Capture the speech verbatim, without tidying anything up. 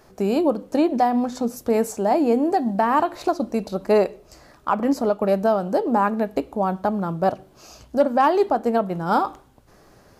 ஒரு three dimensional ஸ்பேஸில் எந்த டைரக்ஷனில் சுற்றிட்டு இருக்கு அப்படின்னு சொல்லக்கூடியது தான் வந்து மேக்னெட்டிக் குவாண்டம் நம்பர். இதோட வேல்யூ பார்த்திங்க அப்படின்னா